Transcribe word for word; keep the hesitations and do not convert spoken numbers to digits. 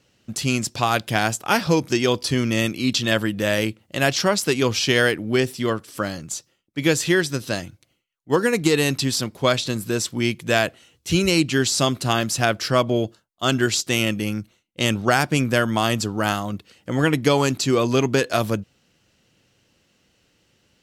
Teens podcast. I hope that you'll tune in each and every day, and I trust that you'll share it with your friends. Because here's the thing. We're going to get into some questions this week that teenagers sometimes have trouble understanding and wrapping their minds around. And we're going to go into a little bit of a